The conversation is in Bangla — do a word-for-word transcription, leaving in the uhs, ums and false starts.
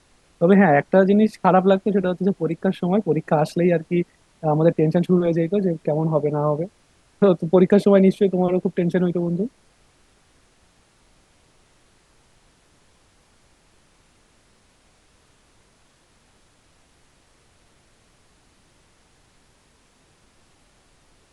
তবে হ্যাঁ, একটা জিনিস খারাপ লাগতো, সেটা হচ্ছে যে পরীক্ষার সময়, পরীক্ষা আসলেই আর কি আমাদের টেনশন শুরু হয়ে যেত যে কেমন হবে না হবে। তো তো পরীক্ষার সময় নিশ্চয়ই তোমারও খুব টেনশন হইতো বন্ধু।